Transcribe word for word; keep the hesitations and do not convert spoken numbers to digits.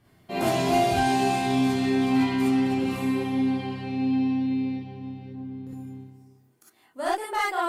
Welcome back all.